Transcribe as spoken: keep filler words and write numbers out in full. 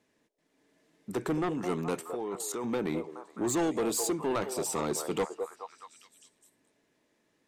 The conundrum that foiled so many was all but a simple exercise for Doctor